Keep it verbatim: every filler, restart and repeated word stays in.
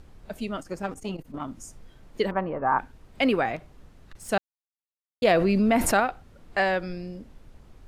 a few months ago, so I haven't seen you for months. Didn't have any of that. Anyway, so yeah, we met up. Um,